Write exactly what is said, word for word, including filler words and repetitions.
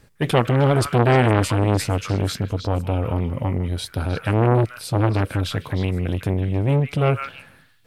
Det är klart, om jag hade spenderat som research och lyssnat på poddar om, om just det här ämnet så hade jag kanske kommit in med lite nya vinklar.